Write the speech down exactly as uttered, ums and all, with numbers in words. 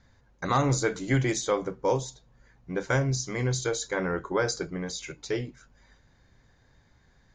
Among the duties of the post, defense ministers can request administrative